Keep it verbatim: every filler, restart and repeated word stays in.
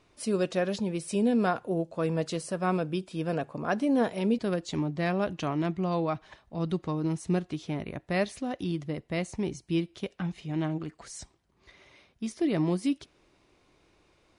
U večerašnjim visinama u kojima će sa vama biti Ivana Komadina emitovat ćemo dela Johna Blowa, odu povodom smrti Henrya Purcella i dve pesme iz zbirke Amphion Anglicus. Istorija muzike